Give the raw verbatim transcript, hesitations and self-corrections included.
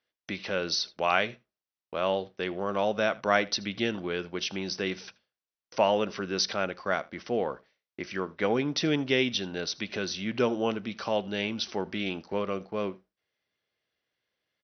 Because why? Well, they weren't all that bright to begin with, which means they've fallen for this kind of crap before. If you're going to engage in this because you don't want to be called names for being quote unquote